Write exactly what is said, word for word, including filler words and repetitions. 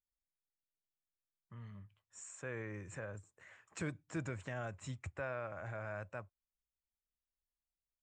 Hmm. C'est, ça- tu, tu deviens addict à, à ta